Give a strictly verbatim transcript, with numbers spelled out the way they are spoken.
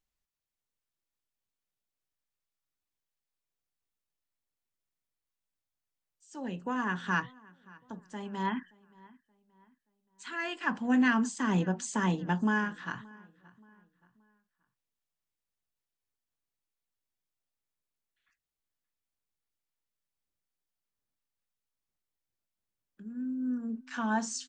สวยกว่าค่ะตกใจไหมใช่ค่ะเพราะว่าน้ำใสแบบใสมากๆค่ะอืมคอส